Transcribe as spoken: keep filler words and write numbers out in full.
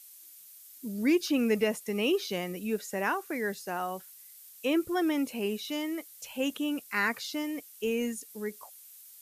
reaching the destination that you have set out for yourself, implementation, taking action is required.